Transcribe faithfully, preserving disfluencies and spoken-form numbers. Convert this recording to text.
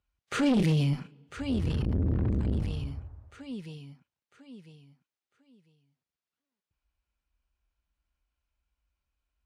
Preview, preview, preview, preview, preview, preview.